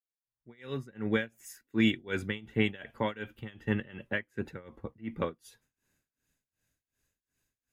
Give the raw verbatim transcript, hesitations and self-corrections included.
Wales and West's fleet was maintained at Cardiff, Canton and Exeter depots.